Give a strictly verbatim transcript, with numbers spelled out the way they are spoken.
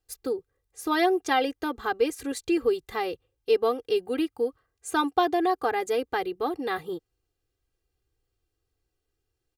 ସ୍ତୁ ସ୍ୱୟଂଚାଳିତ ଭାବେ ସୃଷ୍ଟି ହୋଇଥାଏ ଏବଂ ଏଗୁଡ଼ିକୁ ସମ୍ପାଦନା କରାଯାଇପାରିବ ନାହିଁ ।